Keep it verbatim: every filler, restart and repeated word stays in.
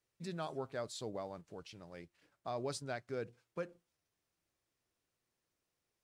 did not work out so well, unfortunately. Uh, wasn't that good. But